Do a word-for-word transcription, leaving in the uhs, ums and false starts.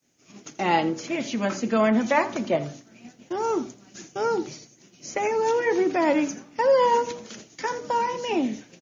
And here, she wants to go on her back again. Oh, oh, say hello, everybody. Hello, come by me.